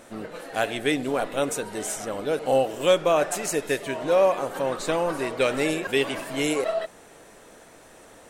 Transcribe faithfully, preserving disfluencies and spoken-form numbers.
arriver, nous, à prendre cette décision-là. On rebâtit cette étude-là en fonction des données vérifiées.